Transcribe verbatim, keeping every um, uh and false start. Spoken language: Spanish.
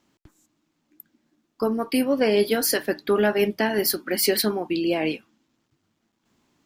Con motivo de ello se efectuó la venta de su precioso mobiliario.